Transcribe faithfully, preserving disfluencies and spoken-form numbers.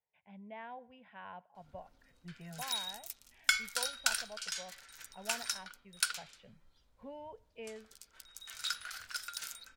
And now we have a book. We do. But before we talk about the book, I want to ask you this question. Who is